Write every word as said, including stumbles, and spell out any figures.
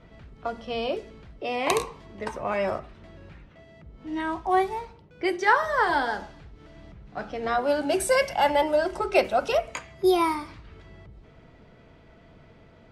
Okay, and this oil. Now oil. Good job. Okay, now we'll mix it and then we'll cook it, okay? Yeah.